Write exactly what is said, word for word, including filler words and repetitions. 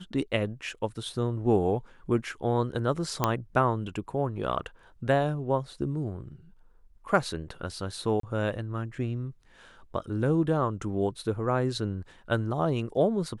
the edge of the stone wall, which on another side bounded the cornyard, there was the moon, crescent as I saw her in my dream, but low down towards the horizon, and lying almost